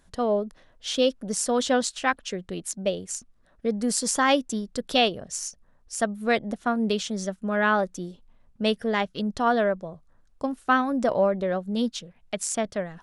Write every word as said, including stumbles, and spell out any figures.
told, shake the social structure to its base, reduce society to chaos, subvert the foundations of morality, make life intolerable, confound the order of nature, et cetera.